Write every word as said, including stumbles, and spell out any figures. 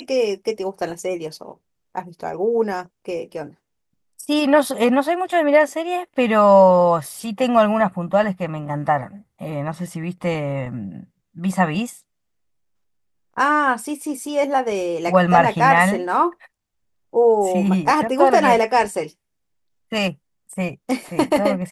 ¿Qué, qué te gustan las series o has visto alguna? ¿Qué, qué onda? Sí, no, so- eh, no soy mucho de mirar series, pero sí tengo algunas puntuales que me encantaron. Eh, no sé si viste mm, Vis a Vis Ah, sí, sí, sí, es la de la o que El está en la cárcel, Marginal. ¿no? Uh, ma- Sí, ah, yo ¿te todo lo gustan las de que... la cárcel? Sí, sí, sí, todo lo que